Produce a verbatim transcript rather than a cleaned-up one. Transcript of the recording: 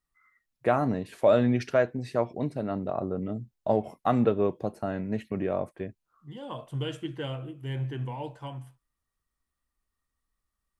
Gar nicht. Vor allem, die streiten sich ja auch untereinander alle, ne? Auch andere Parteien, nicht nur die AfD. Ja, zum Beispiel der, während dem Wahlkampf